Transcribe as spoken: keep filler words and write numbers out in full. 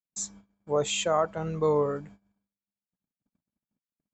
was shot on board.